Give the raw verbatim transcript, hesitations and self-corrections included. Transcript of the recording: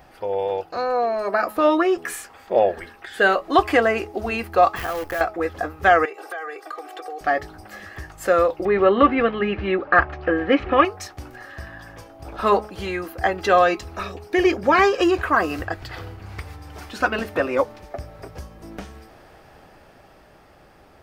for oh, about four weeks. Four weeks. So luckily we've got Helga with a very, very comfortable bed. So we will love you and leave you at this point. Hope you've enjoyed. Oh, Billy, why are you crying? Just let me lift Billy up.